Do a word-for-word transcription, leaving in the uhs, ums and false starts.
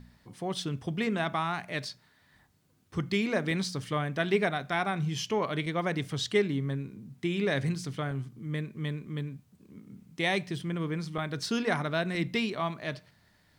fortiden. Problemet er bare, at på dele af venstrefløjen, der, ligger der, der er der en historie, og det kan godt være, det er forskellige, men dele af venstrefløjen, men, men, men det er ikke det som mindre på venstrefløjen. Der tidligere har der været en idé om, at